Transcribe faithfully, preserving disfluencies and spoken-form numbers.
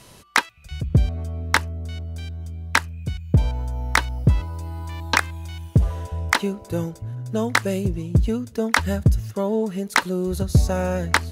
You don't know, baby, you don't have to throw hints, clues, or signs.